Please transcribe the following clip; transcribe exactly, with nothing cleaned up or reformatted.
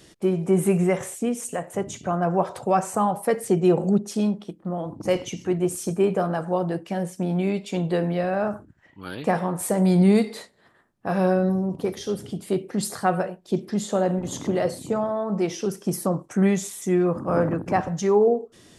des, des exercices, là, tu sais, tu peux en avoir trois cents. En fait, c'est des routines qui te montrent. Tu sais, tu peux décider d'en avoir de quinze minutes, une demi-heure, Ouais. quarante-cinq minutes. Euh, quelque chose qui te fait plus travail, qui est plus sur la musculation, des choses qui sont plus sur euh, le cardio.